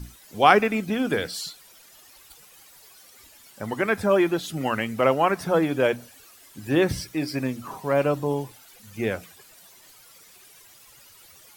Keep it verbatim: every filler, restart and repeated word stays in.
Why did he do this? And we're going to tell you this morning, but I want to tell you that this is an incredible gift.